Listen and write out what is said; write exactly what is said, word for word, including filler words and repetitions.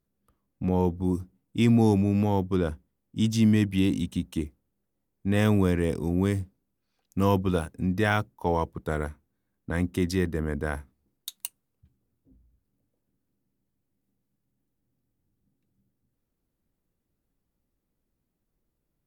ma ọ bụ ime omume ọbụla iji mebie ikike na nnwere onwe n'ọbụla ndị a kọwapụtara na nkeji edemede a.